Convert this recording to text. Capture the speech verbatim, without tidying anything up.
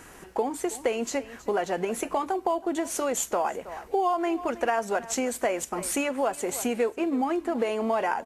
consistente, o lajadense conta um pouco de sua história. O homem por trás do artista é expansivo, acessível e muito bem-humorado.